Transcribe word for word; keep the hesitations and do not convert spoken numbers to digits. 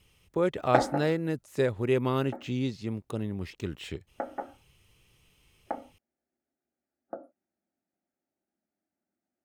پٲٹھۍ آسنے نہٕ ژےٚ ہُریمان چیٖز یِم کٕنٕنۍ مُشکِل چھِ۔